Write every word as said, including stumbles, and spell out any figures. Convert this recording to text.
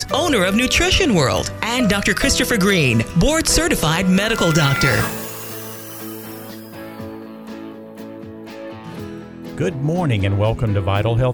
owner of Nutrition World, and Doctor Christopher Green, board-certified medical doctor. Good morning and welcome to Vital Health